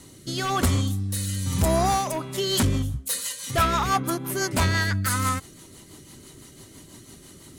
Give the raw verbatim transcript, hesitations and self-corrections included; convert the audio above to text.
より大きい動物が